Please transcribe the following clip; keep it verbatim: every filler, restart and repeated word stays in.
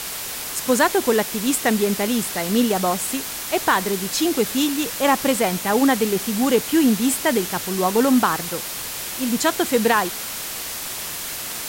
Sposato con l'attivista ambientalista Emilia Bossi, è padre di cinque figli e rappresenta una delle figure più in vista del capoluogo lombardo. Il diciotto febbraio